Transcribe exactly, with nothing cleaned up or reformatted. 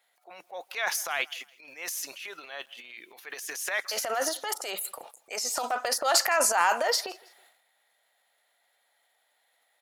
como qualquer site nesse sentido, né, de oferecer sexo. Esse é mais específico. Esses são para pessoas casadas que